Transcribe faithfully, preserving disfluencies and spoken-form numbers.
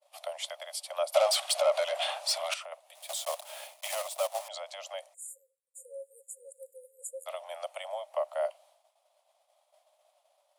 в том числе тридцать иностранцев, пострадали свыше пятисот. Еще раз напомню, задержанный напрямую пока